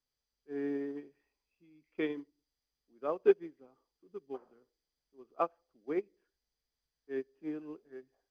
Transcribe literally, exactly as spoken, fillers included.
Uh, he came without a visa to the border. He was asked to wait uh, till uh,